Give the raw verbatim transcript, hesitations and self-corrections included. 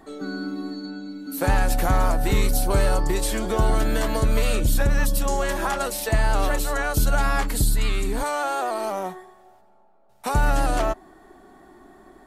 Fast car, V twelve, bitch, you gon' remember me. Say this two in hollow shells, chase around so that I can see her. her.